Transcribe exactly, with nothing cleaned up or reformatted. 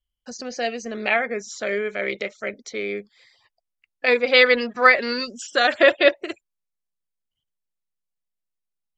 customer service in America is so very different to over here in Britain. So